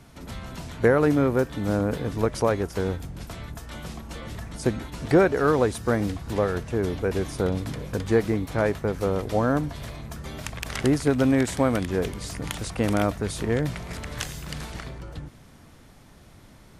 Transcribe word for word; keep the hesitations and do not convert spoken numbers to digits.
Barely move it, and uh, it looks like it's a it's a good early spring lure too, but it's a, a jigging type of a worm. These are the new swimming jigs that just came out this year.